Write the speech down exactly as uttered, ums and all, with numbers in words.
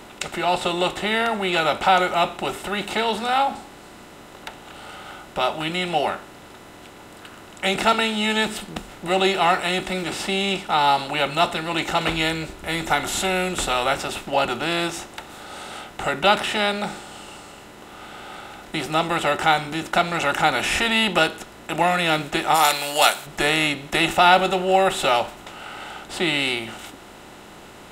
If you also looked here, we got a padded up with three kills now. But we need more. Incoming units really aren't anything to see. Um, we have nothing really coming in anytime soon, so that's just what it is. Production. These numbers are kind of, these numbers are kind of shitty, but we're only on on what day day five of the war. So, let's see,